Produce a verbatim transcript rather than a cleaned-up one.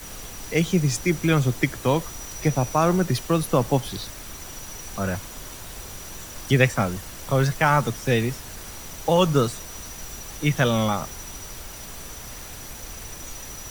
έχει βυζιστεί πλέον στο TikTok και θα πάρουμε τις πρώτες του απόψεις. Ωραία. Κοίταξε να δεις. Χωρίς καν να το ξέρεις, όντως ήθελα να